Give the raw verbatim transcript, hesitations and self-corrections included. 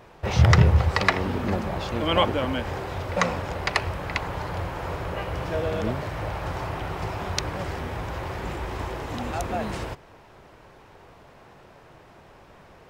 كمان واحدة يا عماد. لا لا لا